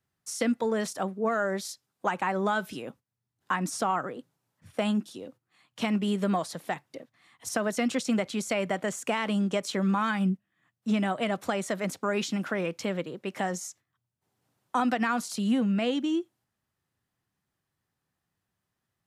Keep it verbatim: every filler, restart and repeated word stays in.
simplest of words like I love you, I'm sorry, thank you, can be the most effective. So it's interesting that you say that the scatting gets your mind, you know, in a place of inspiration and creativity, because unbeknownst to you, maybe